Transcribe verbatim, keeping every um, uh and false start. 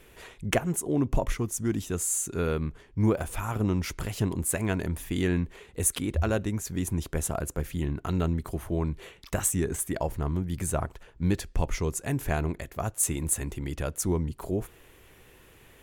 Ganz ohne Popschutz würde ich das ähm, nur erfahrenen Sprechern und Sängern empfehlen. Es geht allerdings wesentlich besser als bei vielen anderen Mikrofonen. Das hier ist die Aufnahme, wie gesagt, mit Popschutz, Entfernung etwa zehn Zentimeter zur Mikrofon.